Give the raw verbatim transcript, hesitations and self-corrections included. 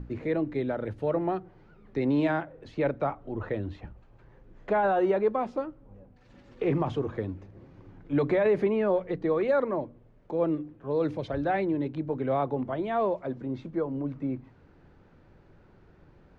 Dijeron que la reforma tenía cierta urgencia. Cada día que pasa es más urgente. Lo que ha definido este gobierno, con Rodolfo Saldain y un equipo que lo ha acompañado, al principio multi